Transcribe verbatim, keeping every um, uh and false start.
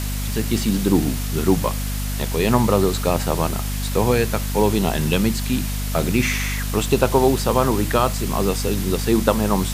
třicet tisíc druhů zhruba, jako jenom brazilská savana. Z toho je tak polovina endemických a když prostě takovou savanu vykácím a zase, zase ju tam jenom